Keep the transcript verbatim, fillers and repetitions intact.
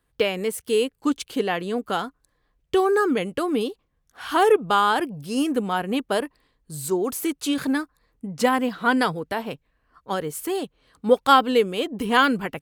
Tennis کے کچھ کھلاڑیوں کا ٹورنامنٹوں میں ہر بار گیند مارنے پر زور سے چیخنا جارحانہ ہوتا ہے اور اس سے مقابلے میں دھیان بھٹکتا ہے۔